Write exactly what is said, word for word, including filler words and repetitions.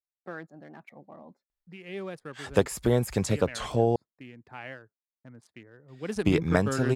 birds in their natural world. The A O S represents the experience can take a toll. The entire hemisphere. What does it be mean it mentally,